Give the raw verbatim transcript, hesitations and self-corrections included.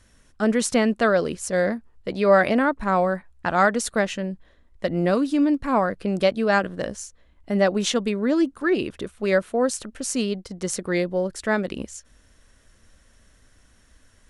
Understand thoroughly, sir, that you are in our power, at our discretion, that no human power can get you out of this, and that we shall be really grieved if we are forced to proceed to disagreeable extremities.